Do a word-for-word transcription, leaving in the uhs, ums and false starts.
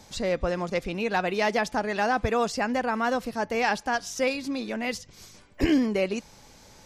se podemos definir. La avería ya está arreglada, pero se han derramado, fíjate, hasta seis millones de litros